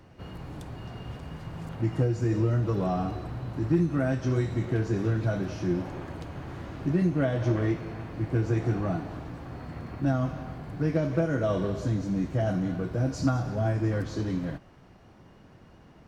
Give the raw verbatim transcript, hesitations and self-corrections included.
because they learned the law. They didn't graduate because they learned how to shoot. They didn't graduate because they could run. Now, they got better at all those things in the academy, but that's not why they are sitting here.